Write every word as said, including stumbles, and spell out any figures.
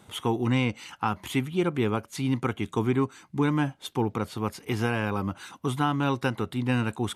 Evropskou unii a při výrobě vakcín proti covidu budeme spolupracovat s Izraelem, oznámil tento týden rakouský